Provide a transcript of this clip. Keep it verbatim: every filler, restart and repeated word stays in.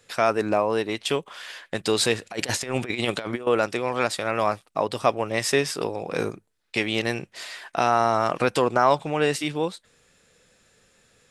del lado derecho, entonces hay que hacer un pequeño cambio de volante con relación a los a- autos japoneses o eh, que vienen ah, retornados, como le decís vos.